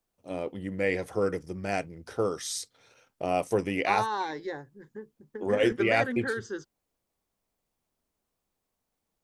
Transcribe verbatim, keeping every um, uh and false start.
Uh, you may have heard of the Madden curse. Uh, for the ah, yeah, right, the, the Madden curse is